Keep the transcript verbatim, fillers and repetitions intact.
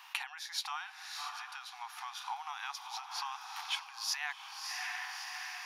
Camry Style, ihr seht, da ist nochmal First Owner, Erstbesitzer, schon eine sehr